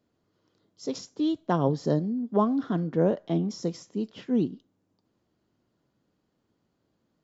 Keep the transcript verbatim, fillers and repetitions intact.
sixty thousand one hundred and sixty three